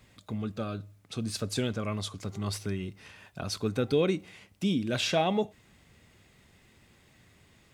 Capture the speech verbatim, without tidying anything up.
con molta soddisfazione ti avranno ascoltato i nostri ascoltatori. Ti lasciamo